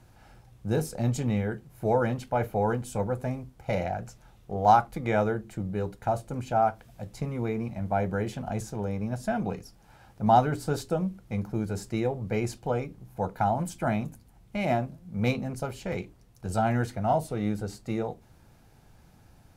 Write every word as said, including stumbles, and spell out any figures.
This engineered four inch by four inch Soberthane pads lock together to build custom shock attenuating and vibration isolating assemblies. The modular system includes a steel base plate for column strength and maintenance of shape. Designers can also use a steel